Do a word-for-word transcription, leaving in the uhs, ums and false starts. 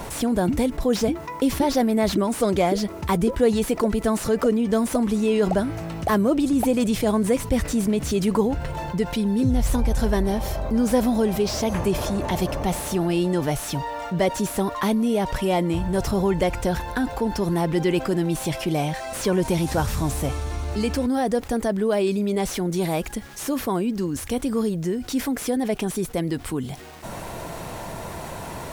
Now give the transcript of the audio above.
d'un tel projet, Eiffage Aménagement s'engage à déployer ses compétences reconnues d'ensemblier urbain, à mobiliser les différentes expertises métiers du groupe. Depuis mille neuf cent quatre-vingt-neuf, nous avons relevé chaque défi avec passion et innovation, bâtissant année après année notre rôle d'acteur incontournable de l'économie circulaire sur le territoire français. Les tournois adoptent un tableau à élimination directe, sauf en U douze catégorie deux qui fonctionne avec un système de poules.